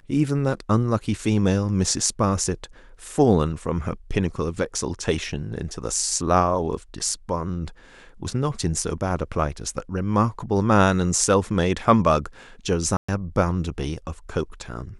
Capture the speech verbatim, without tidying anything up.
Even that unlucky female, Missus Sparsit, fallen from her pinnacle of exaltation into the slough of despond, was not in so bad a plight as that remarkable man and self-made humbug, Josiah Bounderby of Coketown.